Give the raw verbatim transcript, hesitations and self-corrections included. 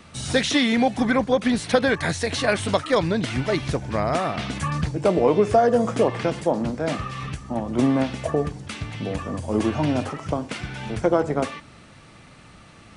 섹시 이목구비로 뽑힌 스타들 다 섹시할 수밖에 없는 이유가 있었구나. 일단 뭐 얼굴 사이즈는 크게 어떻게 할 수가 없는데 어, 눈매, 코, 뭐 얼굴형이나 턱선 세 가지가